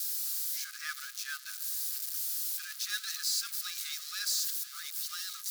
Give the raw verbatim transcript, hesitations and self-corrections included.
should have an agenda. An agenda is simply a list or a plan of